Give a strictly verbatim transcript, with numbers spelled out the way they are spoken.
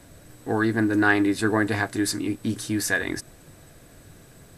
or even the nineties, you're going to have to do some E Q settings.